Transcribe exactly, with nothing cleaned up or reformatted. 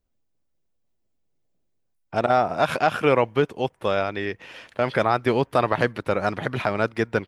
انا اخ اخري ربيت قطه يعني. فاهم، كان عندي قطه. انا بحب تر... انا بحب الحيوانات جدا